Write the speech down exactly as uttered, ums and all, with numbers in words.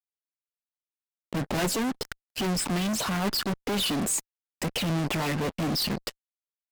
The desert fills men's hearts with visions, the Kenny Driver answered.